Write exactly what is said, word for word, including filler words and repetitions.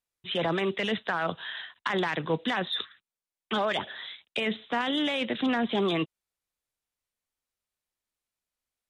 financieramente el Estado a largo plazo. Ahora, esta ley de financiamiento